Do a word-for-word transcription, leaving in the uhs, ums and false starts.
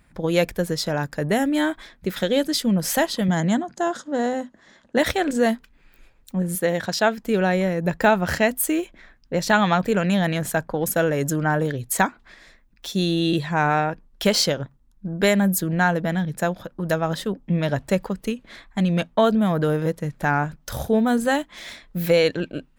הפרויקט הזה של האקדמיה, תבחרי איזשהו נושא שמעניין אותך ולכי על זה. אז חשבתי אולי דקה וחצי, וישר אמרתי לו, ניר, אני עושה קורס על תזונה לריצה, כי הקשר בין התזונה לבין הריצה הוא, הוא דבר שהוא מרתק אותי. אני מאוד מאוד אוהבת את התחום הזה,